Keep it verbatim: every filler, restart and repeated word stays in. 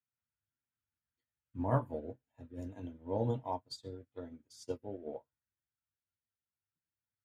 Marvell had been an enrollment officer during the Civil War.